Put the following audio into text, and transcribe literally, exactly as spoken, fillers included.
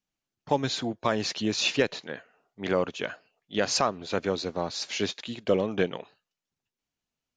"Pomysł pański jest świetny, milordzie, ja sam zawiozę was wszystkich do Londynu."